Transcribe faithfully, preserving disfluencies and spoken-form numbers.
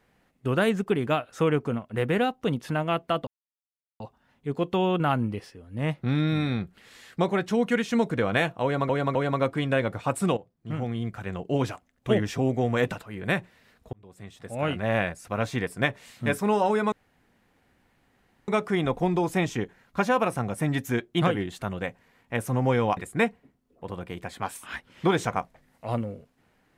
土台作りが総力のレベルアップにつながったということなんですよね。うーん、まあ、これ長距離種目ではね、青山青山青山学院大学初の日本インカレの王者という称号も得たというね、近藤選手ですからね、素晴らしいですね、うん、えその青山学院の近藤選手、柏原さんが先日インタビューしたので、はい、えその模様はですねお届けいたします、はい、どうでしたか？あの